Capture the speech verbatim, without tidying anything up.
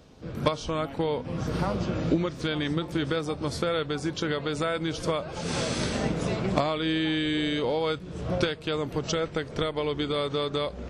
Baš onako umrtvljeni, mrtvi, bez atmosfere, bez ičega, bez zajedništva, ali ovo je tek jedan početak, trebalo bi da, da, da